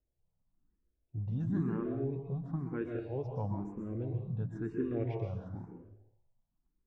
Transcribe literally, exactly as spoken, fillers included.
Diese nahmen umfangreiche Ausbaumaßnahmen in der Zeche Nordstern vor.